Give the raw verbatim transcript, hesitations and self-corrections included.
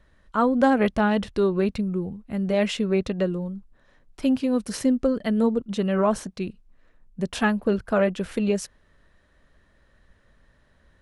Auda retired to a waiting room, and there she waited alone, thinking of the simple and noble generosity, the tranquil courage of Phileas.